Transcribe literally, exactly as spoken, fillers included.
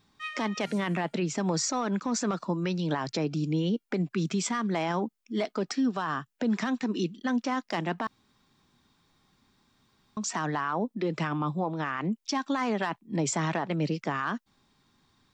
การจัดงานราตรีสโมสรของสมาคมแม่หญิงลาวใจดีนี้เป็นปีที่สามแล้วและก็ถือว่าเป็นครั้งทำอิฐหลังจากการระบาดของสาวลาวเดินทางมาร่วมงานจากหลายรัฐในสหรัฐอเมริกา